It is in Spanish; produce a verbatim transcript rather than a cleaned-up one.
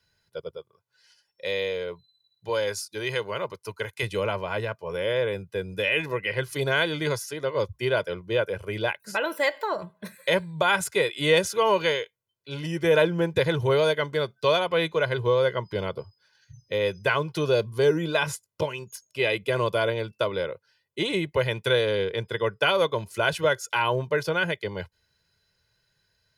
Ta, ta, ta, ta. Eh, pues yo dije, bueno, pues tú crees que yo la vaya a poder entender, porque es el final. Yo le dije, sí, loco, tírate, olvídate, relax. Baloncesto. Es básquet y es como que literalmente es el juego de campeonato. Toda la película es el juego de campeonato. Eh, down to the very last point que hay que anotar en el tablero. Y pues entre, entrecortado con flashbacks a un personaje que me